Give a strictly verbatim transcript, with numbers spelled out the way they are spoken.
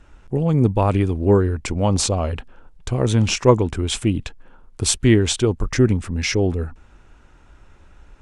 Rolling the body of the warrior to one side, Tarzan struggled to his feet, the spear still protruding from his shoulder.